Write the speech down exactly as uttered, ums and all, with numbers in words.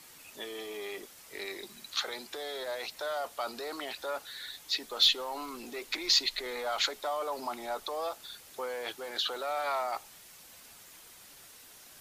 eh, eh, frente a esta pandemia, esta situación de crisis que ha afectado a la humanidad toda, pues Venezuela